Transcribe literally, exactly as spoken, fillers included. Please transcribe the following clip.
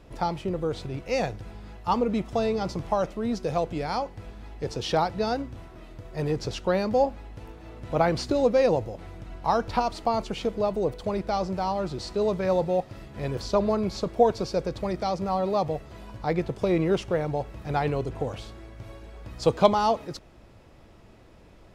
Tom's University, and I'm going to be playing on some par threes to help you out. It's a shotgun and it's a scramble, but I'm still available. Our top sponsorship level of twenty thousand dollars is still available, and if someone supports us at the twenty thousand dollar level, I get to play in your scramble and I know the course. So come out. It's